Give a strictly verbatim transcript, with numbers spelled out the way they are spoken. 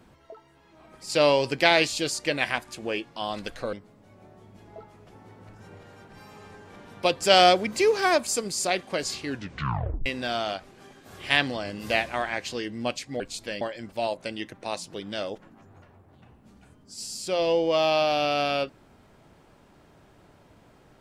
So the guy's just gonna have to wait on the curtain. But uh, we do have some side quests here to do in uh, Hamlin that are actually much more, more involved than you could possibly know. So, uh...